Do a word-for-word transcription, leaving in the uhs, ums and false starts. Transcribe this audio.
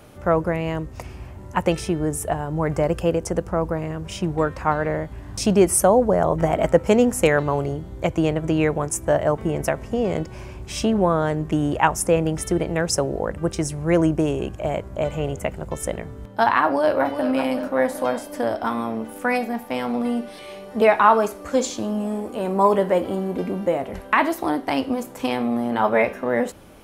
program. I think she was uh, more dedicated to the program. She worked harder. She did so well that at the pinning ceremony at the end of the year, once the L P Ns are pinned, she won the Outstanding Student Nurse Award, which is really big at, at Haney Technical Center. Uh, I would recommend CareerSource to um, friends and family. They're always pushing you and motivating you to do better. I just want to thank Miz Tamlin over at CareerSource.